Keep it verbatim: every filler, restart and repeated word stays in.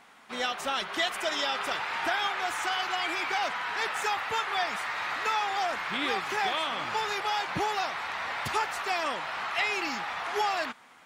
The outside, gets to the outside, down the sideline he goes. It's a foot race. No one he will is catch gone. Mullimay pull-up. Touchdown, eighty-one.